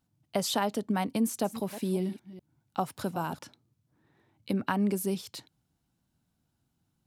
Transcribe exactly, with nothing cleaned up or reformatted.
Es schaltet mein Insta-Profil auf privat. Im Angesicht